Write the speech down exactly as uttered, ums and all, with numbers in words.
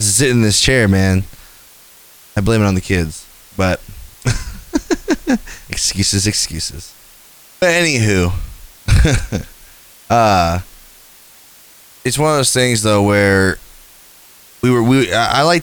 to sit in this chair, man. I blame it on the kids, but excuses, excuses. But anywho, uh, it's one of those things though where we were we I, I like